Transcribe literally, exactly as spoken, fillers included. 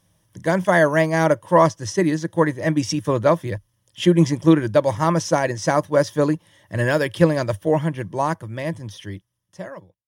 The gunfire rang out across the city. This is according to N B C Philadelphia. Shootings included a double homicide in southwest Philly and another killing on the four hundred block of Manton Street. Terrible.